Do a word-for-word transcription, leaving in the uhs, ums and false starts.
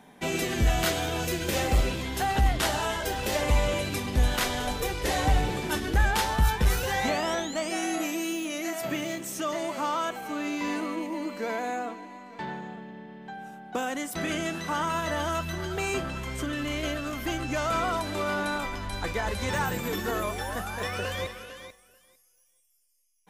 But it's been harder for me to live in your world. I gotta get out of here, girl.